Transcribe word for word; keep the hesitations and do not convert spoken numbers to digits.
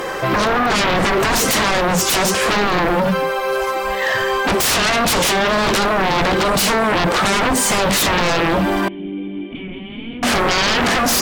Only the best time is just for you. It's time to journey inward into your private sanctuary. For man from